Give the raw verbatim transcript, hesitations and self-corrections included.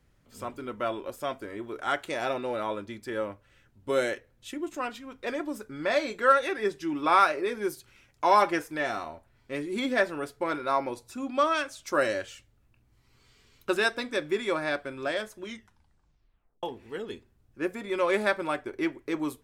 Something about something. It was. I can't. I don't know it all in detail, but she was trying. She was, and it was May, girl. It is July. It is August now, and he hasn't responded in almost two months. Trash. Because I think that video happened last week. Oh, really? That video, you know, it happened like the it. It was